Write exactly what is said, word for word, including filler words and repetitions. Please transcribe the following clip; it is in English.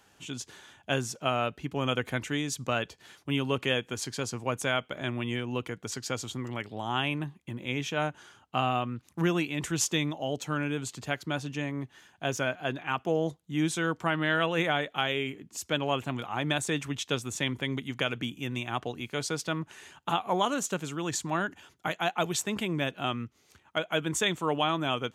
as uh, people in other countries. But when you look at the success of WhatsApp and when you look at the success of something like Line in Asia, um, really interesting alternatives to text messaging. As a, an Apple user primarily, I, I spend a lot of time with iMessage, which does the same thing, but you've got to be in the Apple ecosystem. Uh, a lot of this stuff is really smart. I, I, I was thinking that um, I, I've been saying for a while now that